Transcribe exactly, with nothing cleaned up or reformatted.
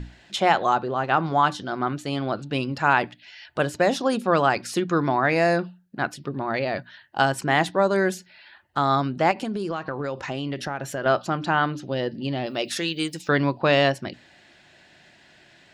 chat lobby. Like, I'm watching them. I'm seeing what's being typed. But especially for, like, Super Mario, not Super Mario, uh, Smash Brothers, um, that can be, like, a real pain to try to set up sometimes with, you know, make sure you do the friend request, make